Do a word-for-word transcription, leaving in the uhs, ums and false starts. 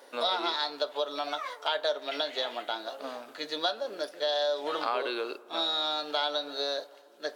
அந்த பொருள்னா காட்டு அருமைலாம் செய்ய மாட்டாங்க. கிச்சி வந்து இந்த ஆடுகள், இந்த ஆளுங்க, இந்த